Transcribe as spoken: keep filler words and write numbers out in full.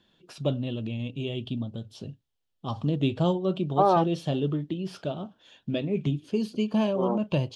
X बनने लगे हैं एआई की मदद से। आपने देखा होगा कि बहुत हाँ सारे सेलिब्रिटीज का मैंने डीप फेस देखा है और हाँ मैं पहचान